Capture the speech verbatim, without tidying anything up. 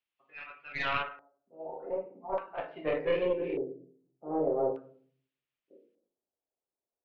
अपने मतलब यहाँ तो एक बहुत अच्छी जगह है। हाँ यार।